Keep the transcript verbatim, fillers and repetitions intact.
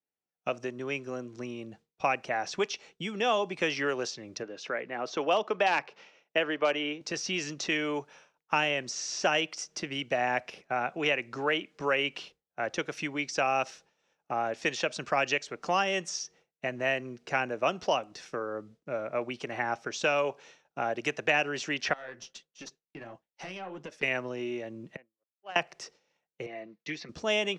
of the New England Lean podcast, which you know because you're listening to this right now. So welcome back, everybody, to season two. I am psyched to be back. Uh, we had a great break. I uh, took a few weeks off, uh, finished up some projects with clients, and then kind of unplugged for a, a week and a half or so uh, to get the batteries recharged, just, you know, hang out with the family and, and reflect and do some planning